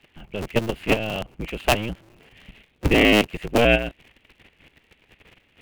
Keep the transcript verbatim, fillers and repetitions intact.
planteándose a muchos años de que se pueda